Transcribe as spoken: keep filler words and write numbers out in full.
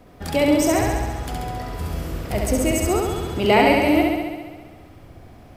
के अनुसार अच्छे से इसको मिला लेते हैं।